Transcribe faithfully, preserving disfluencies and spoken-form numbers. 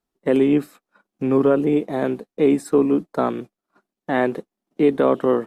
Elif, Nurali and Eisoltan, and a daughter.